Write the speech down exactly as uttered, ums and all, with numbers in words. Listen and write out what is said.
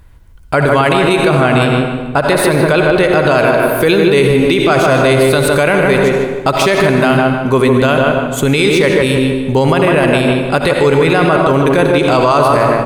ਅਡਵਾਨੀ ਦੀ ਕਹਾਣੀ ਅਤੇ ਸੰਕਲਪ ਤੇ ਆਧਾਰਿਤ ਫਿਲਮ ਦੇ ਹਿੰਦੀ ਭਾਸ਼ਾ ਦੇ ਸੰਸਕਰਣ ਵਿੱਚ ਅਕਸ਼ੈ ਖੰਨਾ, ਗੋਵਿੰਦਾ, ਸੁਨੀਲ ਸ਼ੈੱਟੀ, ਬੋਮਨ ਇਰਾਨੀ ਅਤੇ ਉਰਮਿਲਾ ਮਾਤੋਂਡਕਰ ਦੀ ਆਵਾਜ਼ ਹੈ।